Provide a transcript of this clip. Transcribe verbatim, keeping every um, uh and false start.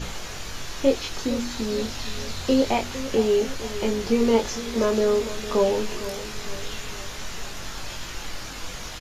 H T C, A X A, and Dumex Mamil Gold.